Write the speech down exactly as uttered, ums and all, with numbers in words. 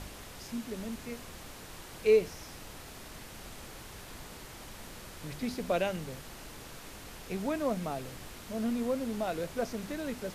Simplemente es. Me estoy separando. ¿Es bueno o es malo? No, no es ni bueno ni malo. ¿Es placentero o displacentero?